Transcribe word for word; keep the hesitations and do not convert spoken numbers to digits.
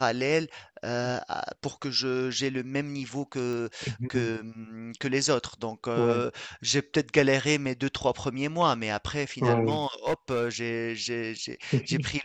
parallèle euh, à- pour que je j'ai le même niveau que Mhm. que, hum, que les autres. Donc Ouais, euh, j'ai peut-être galéré mes deux trois premiers mois, mais après ouais. finalement, hop, euh, j'ai j'ai j'ai j'ai pris